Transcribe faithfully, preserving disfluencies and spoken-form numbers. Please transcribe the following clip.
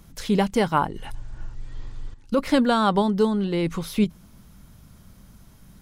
trilatérale. Le Kremlin abandonne les poursuites